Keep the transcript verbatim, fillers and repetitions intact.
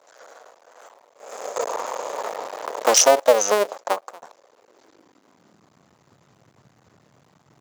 Пошел ты в жопу пока.